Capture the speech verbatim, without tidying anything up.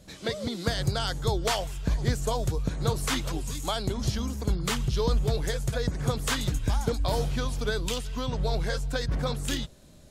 Make me mad and I go off. It's over, no sequel. My new shooters from the new Jordans won't hesitate to come see you. Them old killers for that little Skrilla won't hesitate to come see you.